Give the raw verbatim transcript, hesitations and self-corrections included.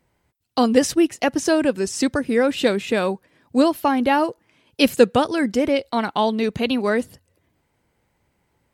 On this week's episode of the Superhero Show Show, we'll find out if the butler did it on an all-new Pennyworth,